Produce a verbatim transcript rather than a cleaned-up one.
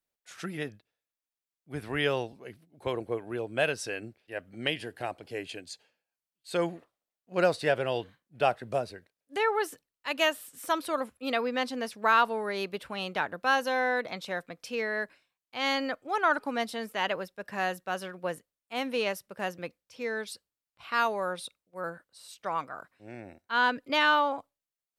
treated with real, quote unquote, real medicine, you have major complications. So what else do you have in old Doctor Buzzard? There was, I guess, some sort of, you know, we mentioned this rivalry between Doctor Buzzard and Sheriff McTeer. And one article mentions that it was because Buzzard was envious because McTeer's powers were stronger. Mm. Um, now,